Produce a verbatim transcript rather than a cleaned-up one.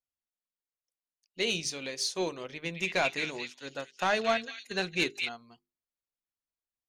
Le isole sono rivendicate inoltre da Taiwan e dal Vietnam.